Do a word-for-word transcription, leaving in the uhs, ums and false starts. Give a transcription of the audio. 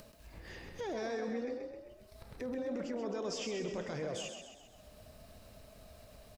É, eu me, eu me lembro que uma delas tinha ido pra carreira solo.